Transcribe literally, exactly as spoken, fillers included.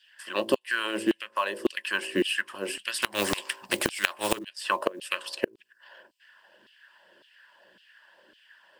Ça fait longtemps que je lui ai pas parlé, il faudrait que je lui, je, je lui passe le bonjour et que je la remercie encore une fois parce que